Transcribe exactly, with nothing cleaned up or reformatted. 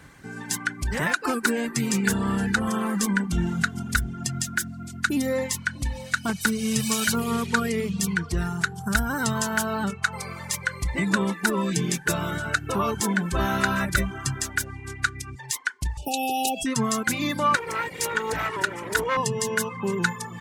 Jẹ́ kó gbé mi Ọlọ́run mi. Yeah. Àti ìmọ̀nà ọmọ ènìyàn. Ní gbogbo ìgbà tógun bá dé. Ẹ ti mọ̀ mí mọ́.